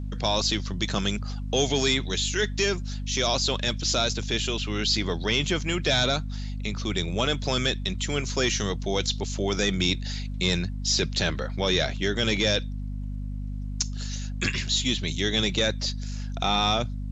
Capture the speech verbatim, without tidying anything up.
policy from becoming overly restrictive. She also emphasized officials will receive a range of new data, including one employment and two inflation reports before they meet in September. Well, yeah, you're going to get, excuse me, you're going to get uh,